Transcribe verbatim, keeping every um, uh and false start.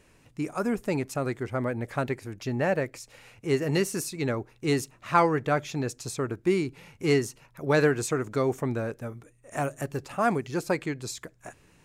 The other thing it sounds like you're talking about in the context of genetics is, and this is, you know, is how reductionist to sort of be, is whether to sort of go from the, the at, at the time, which just like you're describing,